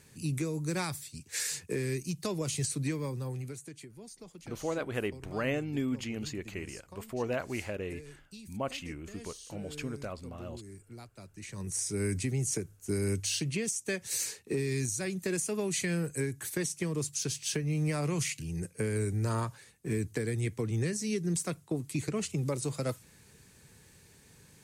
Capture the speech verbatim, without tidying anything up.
i geografii. I to właśnie studiował na Uniwersytecie w Oslo. Before that we had a brand new G M C Acadia. Before that we had a much used, we put almost two hundred thousand miles. Lata tysiąc dziewięćset trzydzieste. Zainteresował się kwestią rozprzestrzenienia roślin na terenie Polinezji. Jednym z takich roślin bardzo charakterystycznych